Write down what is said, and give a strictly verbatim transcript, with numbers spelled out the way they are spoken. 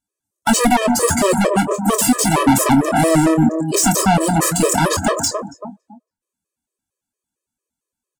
Als je naar terugkijkt naar het fietsrijden van, uh, is dat gewoon helemaal verkeerd aangepakt.